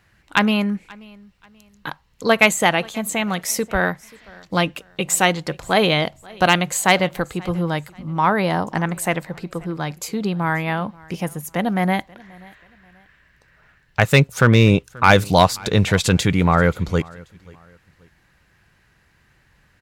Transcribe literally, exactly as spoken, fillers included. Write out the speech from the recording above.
I mean, I mean, I mean, uh, like I said, I can't say I'm like super like excited to play it, but I'm excited for people who like Mario, and I'm excited for people who like two D Mario because it's been a minute. I think for me, I've lost interest in two D Mario completely.